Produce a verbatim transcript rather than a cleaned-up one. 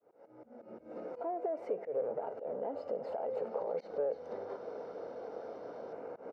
Well, they're secretive about their nesting sites, of course, but